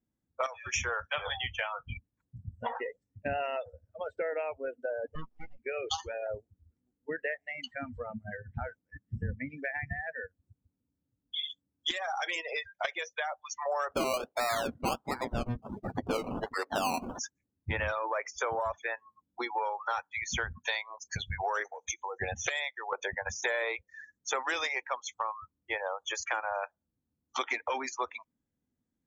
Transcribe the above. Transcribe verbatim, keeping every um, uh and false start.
Oh, for sure. Definitely a new challenge. Okay. Uh, I'm going to start off with uh, Ghost. Uh, where'd that name come from? Or how, is there a meaning behind that? Or? Yeah, I mean, it, I guess that was more of the, uh, not giving up on you know, like so often we will not do certain things because we worry what people are going to think or what they're going to say. So really it comes from, you know, just kind of looking, always looking